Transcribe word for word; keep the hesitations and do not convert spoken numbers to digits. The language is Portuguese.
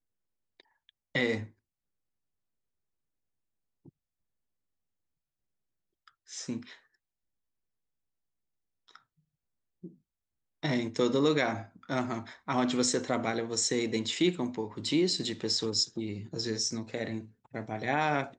É, sim. É, em todo lugar. Aham. Aonde você trabalha, você identifica um pouco disso, de pessoas que às vezes não querem trabalhar?